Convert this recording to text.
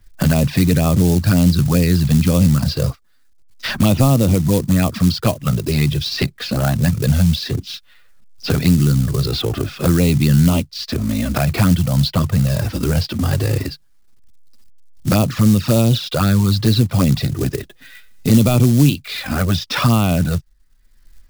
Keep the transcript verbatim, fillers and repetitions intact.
and I'd figured out all kinds of ways of enjoying myself. My father had brought me out from Scotland at the age of six, and I'd never been home since. So England was a sort of Arabian Nights to me, and I counted on stopping there for the rest of my days. But from the first, I was disappointed with it. In about a week, I was tired of